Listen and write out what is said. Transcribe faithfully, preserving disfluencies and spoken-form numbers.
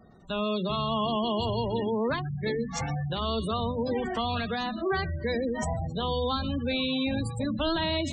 Those old records, those old phonograph records, the ones we used to play.